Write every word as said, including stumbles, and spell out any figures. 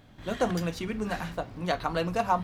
แล้วแต่มึงในชีวิตมึงอะมึงอยากทำอะไรมึงก็ทำ